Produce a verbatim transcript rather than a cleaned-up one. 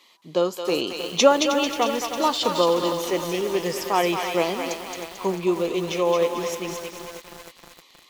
Though say, joining me from his plush abode in Sydney with his furry friend, whom you will enjoy listening